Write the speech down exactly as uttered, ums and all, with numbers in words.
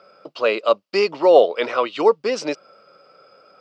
play a big role in how your business